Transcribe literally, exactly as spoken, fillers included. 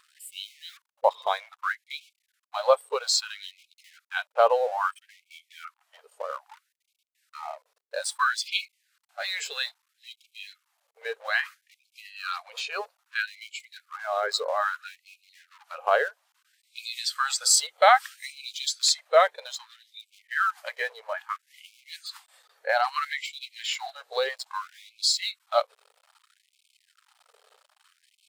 behind the braking. My left foot is sitting on that pedal, or if you heat it up, would be the firewall. Um, as far as heat, I usually make it midway in the uh, windshield, and make sure that my eyes are a little bit higher. And then as far as the seat back, I adjust the seat back, and there's a little leak here. Again, you might have to use, and I want to make sure that my shoulder blades are in the seat up.